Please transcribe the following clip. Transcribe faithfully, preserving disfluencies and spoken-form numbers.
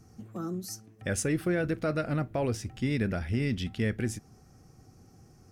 cinco anos. Essa aí foi a deputada Ana Paula Siqueira, da Rede, que é presidente